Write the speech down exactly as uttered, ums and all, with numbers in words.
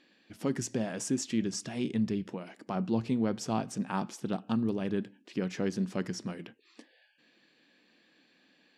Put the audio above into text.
Focus Bear assists you to stay in deep work by blocking websites and apps that are unrelated to your chosen focus mode.